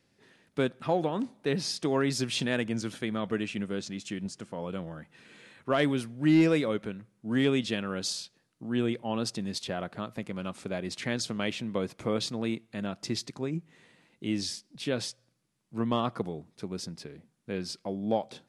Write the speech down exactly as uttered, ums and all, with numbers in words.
But hold on, there's stories of shenanigans of female British university students to follow, don't worry. Ray was really open, really generous, really honest in this chat. I can't thank him enough for that. His transformation, both personally and artistically, is just remarkable to listen to. There's a lot